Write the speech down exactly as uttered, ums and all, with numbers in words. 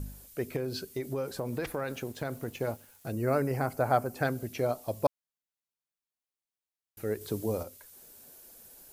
because it works on differential temperature, and you only have to have a temperature above for it to work.